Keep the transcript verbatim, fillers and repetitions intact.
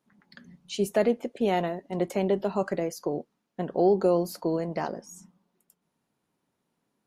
She studied the piano and attended the Hockaday School, an all-girls school in Dallas.